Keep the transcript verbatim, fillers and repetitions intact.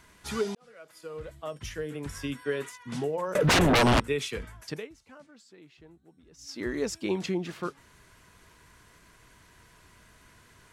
to another episode of Trading Secrets, more than one edition. Today's conversation will be a serious game changer for